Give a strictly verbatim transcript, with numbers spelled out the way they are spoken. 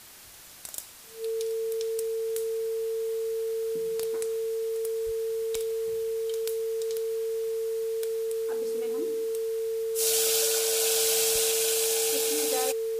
अब इसमें हम